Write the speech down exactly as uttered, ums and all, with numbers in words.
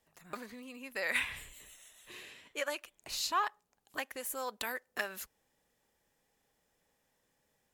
Me neither. It like shot like this little dart of